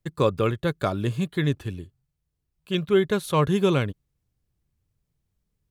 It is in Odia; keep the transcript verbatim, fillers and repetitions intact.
ଏ କଦଳୀଟା କାଲି ହିଁ କିଣିଥିଲି, କିନ୍ତୁ ଏଇଟା ସଢ଼ିଗଲାଣି ।